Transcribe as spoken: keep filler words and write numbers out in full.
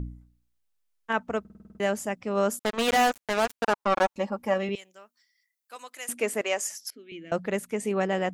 Ah, propia, o sea, que vos te miras, te vas, pero tu reflejo queda viviendo. ¿Cómo crees que sería su vida? ¿O crees que es igual a la